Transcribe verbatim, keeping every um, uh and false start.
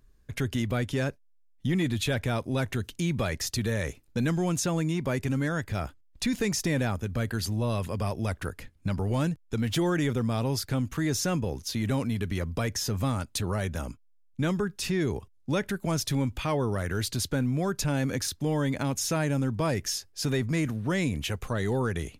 Electric e-bike yet? You need to check out Lectric E-Bikes today, the number one selling e-bike in America. Two things stand out that bikers love about Lectric. Number one, the majority of their models come pre-assembled, so you don't need to be a bike savant to ride them. Number two, Lectric wants to empower riders to spend more time exploring outside on their bikes, so they've made range a priority.